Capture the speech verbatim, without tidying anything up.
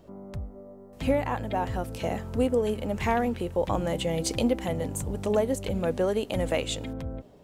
Here at Out and About Healthcare, we believe in empowering people on their journey to independence with the latest in mobility innovation.